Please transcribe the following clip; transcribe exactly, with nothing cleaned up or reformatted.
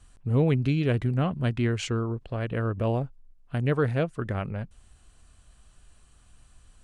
"No, indeed, I do not, my dear sir," replied Arabella. "I never have forgotten it."